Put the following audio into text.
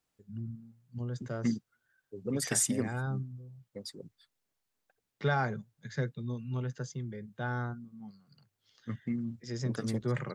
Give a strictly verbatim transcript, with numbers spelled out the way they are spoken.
no, no lo estás No me sencillo. exagerando. Claro, exacto, no, no lo estás inventando, no, no, no. Ujú. Ese sentimiento Entonces, es